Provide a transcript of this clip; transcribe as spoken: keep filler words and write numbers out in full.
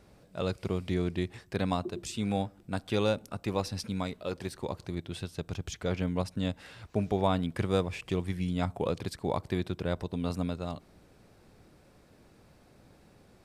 elektrodiody, které máte přímo na těle a ty vlastně snímají elektrickou aktivitu srdce, protože při každém vlastně pumpování krve vaše tělo vyvíjí nějakou elektrickou aktivitu, která je potom zaznamená